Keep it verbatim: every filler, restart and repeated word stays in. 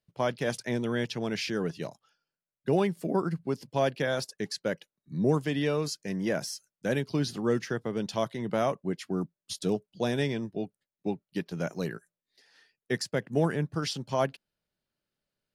podcast and the ranch I want to share with y'all. Going forward with the podcast, expect more videos. And yes, that includes the road trip I've been talking about, which we're still planning, and we'll we'll get to that later. Expect more in-person podcasts.